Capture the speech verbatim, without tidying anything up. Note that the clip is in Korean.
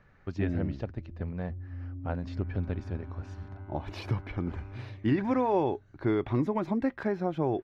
아버지의 음. 삶이 시작됐기 때문에 많은 지도 편달이 있어야 될 것 같습니다. 어, 지도 편달. 일부러 그 방송을 선택해서